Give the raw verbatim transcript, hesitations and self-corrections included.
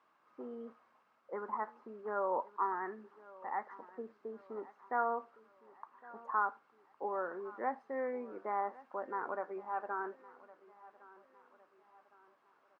see, it would have to go on the actual PlayStation itself, the top, or your dresser, your desk, whatnot, whatever you have it on.